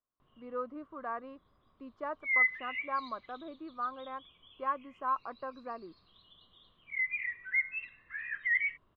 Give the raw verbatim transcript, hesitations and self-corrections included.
विरोधी फुडारी तिच्याच पक्षांतल्या मतभेदी वांगड्यांक त्या दिसा अटक जाली.